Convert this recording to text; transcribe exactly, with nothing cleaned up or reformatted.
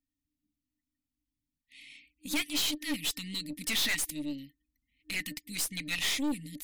Я не считаю, что много путешествовала. Этот пусть небольшой, но